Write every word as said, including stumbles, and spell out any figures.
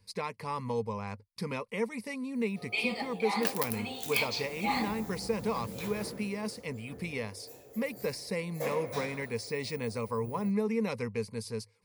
dot com mobile app to mail everything you need to keep your business running with up to eighty-nine percent off U S P S and U P S. Make the same no-brainer decision as over one million other businesses